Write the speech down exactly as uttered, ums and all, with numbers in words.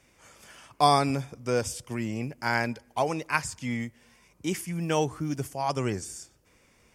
on the screen, and I want to ask you if you know who the Father is.